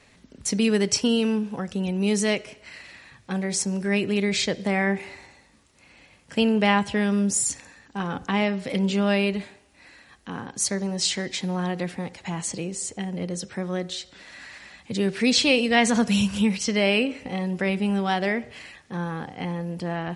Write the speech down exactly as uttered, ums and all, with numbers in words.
to be with a team, working in music, under some great leadership there, cleaning bathrooms. Uh, I have enjoyed uh, serving this church in a lot of different capacities, and it is a privilege. I do appreciate you guys all being here today and braving the weather, uh, and uh,